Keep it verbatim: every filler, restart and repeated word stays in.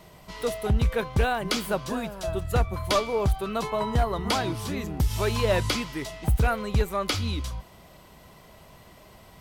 То, что никогда не забыть, тот запах волос, что наполняла мою жизнь. Твои обиды и странные звонки,